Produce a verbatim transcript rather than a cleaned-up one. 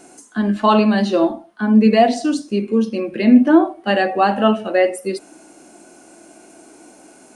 en foli major, amb diversos tipus d'impremta per a quatre alfabets distints.